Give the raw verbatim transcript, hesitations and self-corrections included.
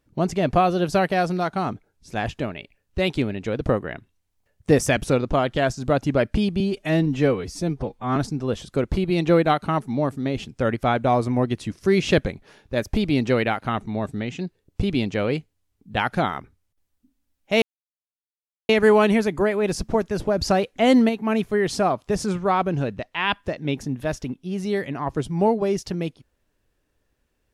Once again, positivesarcasm.com slash donate. Thank you and enjoy the program. This episode of the podcast is brought to you by P B and Joey. Simple, honest, and delicious. Go to P B and Joey dot com for more information. thirty-five dollars or more gets you free shipping. That's P B and Joey dot com for more information. P B and Joey dot com. Hey, everyone. Here's a great way to support this website and make money for yourself. This is Robinhood, the app that makes investing easier and offers more ways to make